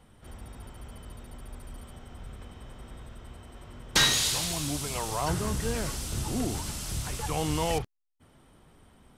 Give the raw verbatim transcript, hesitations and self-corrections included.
Someone moving around out there? Ooh, I don't know.